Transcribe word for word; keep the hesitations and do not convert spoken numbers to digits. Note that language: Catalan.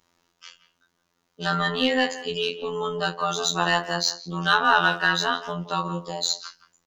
La mania d'adquirir un munt de coses barates donava a la casa un to grotesc.